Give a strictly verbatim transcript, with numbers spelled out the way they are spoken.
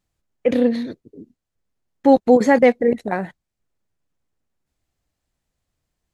R- Pupusas de fresa.